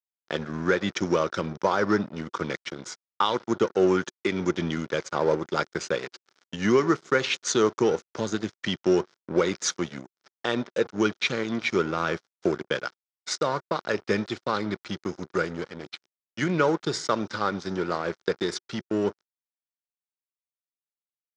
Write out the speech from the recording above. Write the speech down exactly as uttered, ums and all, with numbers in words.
and ready to welcome vibrant new connections. Out with the old, in with the new, that's how I would like to say it. Your refreshed circle of positive people waits for you, and it will change your life for the better. Start by identifying the people who drain your energy. You notice sometimes in your life that there's people